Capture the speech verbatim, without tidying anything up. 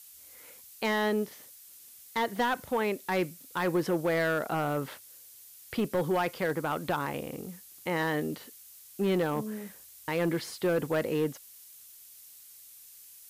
And at that point, I I was aware of people who I cared about dying. And, you know, mm. I understood what AIDS